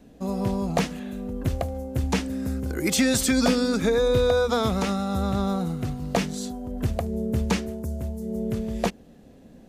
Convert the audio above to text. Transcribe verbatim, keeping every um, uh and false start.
Reaches to the heavens.